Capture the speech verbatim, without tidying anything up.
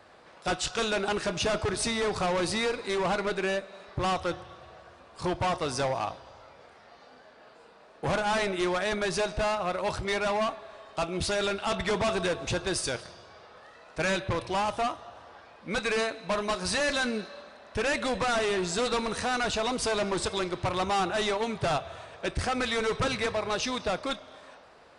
قد شقلن أنخم شا كرسية وخوازير إي وهر مدري بلاطة خوباط الزوعة وهر آين إي وإي مزلتا هر أخ ميروا قد مصيلن أبقو بغداد مش هتسخ تريل بوطلاثة مدري برمغزيلن تريقو باي زودو من خانة شلم صيلن موسيقلن برلمان أي أمتا اتخمل يونو بلقي برناشوتا كت